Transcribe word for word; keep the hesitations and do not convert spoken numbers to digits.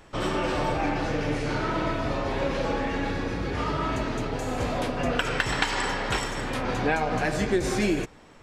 Now, as you can see,